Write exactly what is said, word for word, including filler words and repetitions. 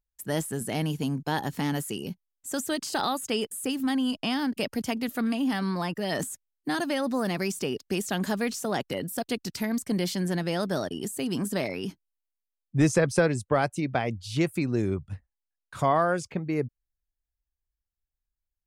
This is anything but a fantasy. So switch to Allstate, save money, and get protected from mayhem like this. Not available in every state based on coverage selected, subject to terms, conditions, and availability. Savings vary. This episode is brought to you by Jiffy Lube. Cars can be a